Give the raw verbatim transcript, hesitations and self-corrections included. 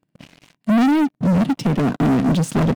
And then I meditated on it and just let it